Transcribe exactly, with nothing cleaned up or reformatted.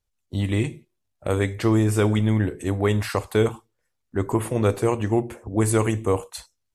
Il est, avec Joe Zawinul et Wayne Shorter, le cofondateur du groupe Weather Report.